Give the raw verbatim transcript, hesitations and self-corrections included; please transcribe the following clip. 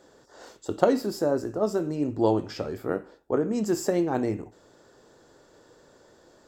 So Tosfos says it doesn't mean blowing shofar. What it means is saying Anenu.